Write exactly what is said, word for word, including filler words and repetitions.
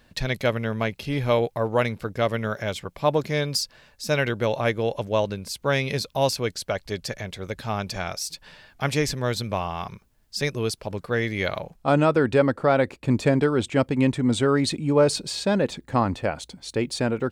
Lieutenant Governor Mike Kehoe are running for governor as Republicans. Senator Bill Eigel of Weldon Spring is also expected to enter the contest. I'm Jason Rosenbaum, Saint Louis Public Radio. Another Democratic contender is jumping into Missouri's U S Senate contest. State Senator